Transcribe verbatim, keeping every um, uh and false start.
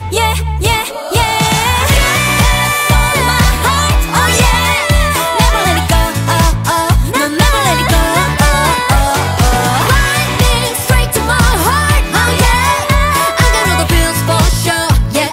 Yeah, yeah, yeah. Stole my heart, oh yeah. Never let it go, oh, oh. No, never let it go, oh, oh, oh. Lightning straight to my heart, oh yeah. I got all the feels for sure, yeah.